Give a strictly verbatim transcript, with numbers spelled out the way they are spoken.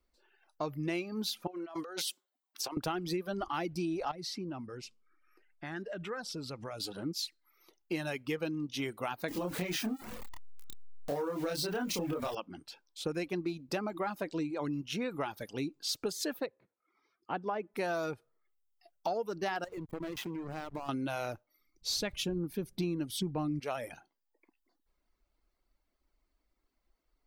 of names, phone numbers, sometimes even I D, I C numbers, and addresses of residents in a given geographic location or a residential development, so they can be demographically or geographically specific. I'd like uh, all the data information you have on uh, Section fifteen of Subang Jaya.